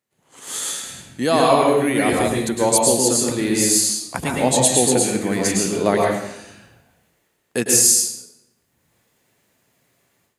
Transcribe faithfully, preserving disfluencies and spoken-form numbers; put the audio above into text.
Yeah, yeah, I would agree. I think the gospel simply is, I think also Paul said it in ways like, it's,